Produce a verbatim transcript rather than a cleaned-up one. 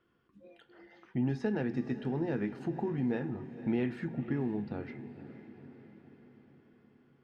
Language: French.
Une scène avait été tournée avec Foucault lui-même, mais elle fut coupée au montage.